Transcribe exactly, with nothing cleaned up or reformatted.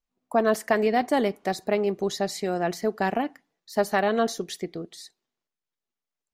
Quan els candidats electes prenguin possessió del seu càrrec, cessaran els substituts.